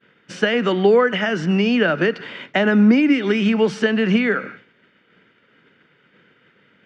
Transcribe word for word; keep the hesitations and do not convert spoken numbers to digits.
Say, the Lord has need of it, and immediately he will send it here.